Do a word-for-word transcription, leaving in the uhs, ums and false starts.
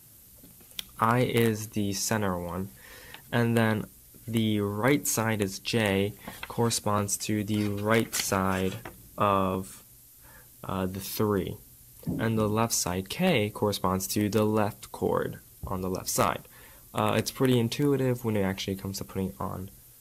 I is the center one, and then the right side is J, corresponds to the right side of uh, the three, and the left side K corresponds to the left chord on the left side. Uh, it's pretty intuitive when it actually comes to putting on